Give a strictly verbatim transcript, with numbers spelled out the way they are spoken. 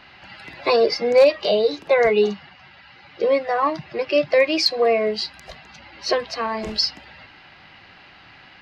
Hey, it's Nick A thirty. Do we know? Nick A thirty swears. Sometimes.